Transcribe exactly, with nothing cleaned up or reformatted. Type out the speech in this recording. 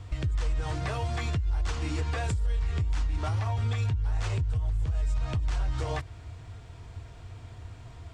They don't know me, I could be your best friend, and you be my homie. I ain't gon' flex, I'm not gon'